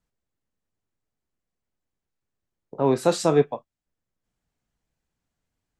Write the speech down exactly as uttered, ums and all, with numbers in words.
Ah ouais, ça, je savais pas.